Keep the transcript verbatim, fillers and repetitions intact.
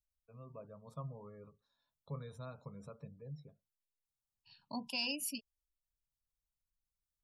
nos vayamos a mover con esa, con esa tendencia. Ok, sí.